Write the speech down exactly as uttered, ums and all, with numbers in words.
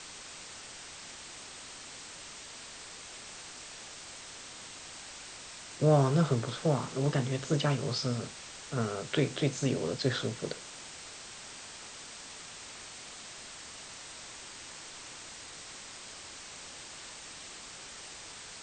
哇，那很不错啊！我感觉自驾游是，呃，最最自由的、最舒服的。